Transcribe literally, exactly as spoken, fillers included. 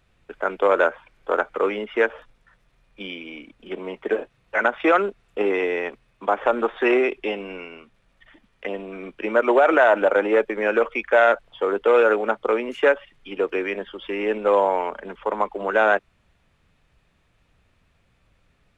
están todas las, todas las provincias y, y el Ministerio de la Nación, eh, basándose en, en primer lugar, la, la realidad epidemiológica, sobre todo de algunas provincias, y lo que viene sucediendo en forma acumulada